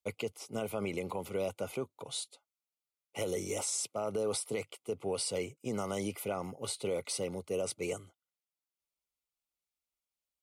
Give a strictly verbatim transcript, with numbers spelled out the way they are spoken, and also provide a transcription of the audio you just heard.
köket när familjen kom för att äta frukost. Pelle gäspade och sträckte på sig innan han gick fram och strök sig mot deras ben.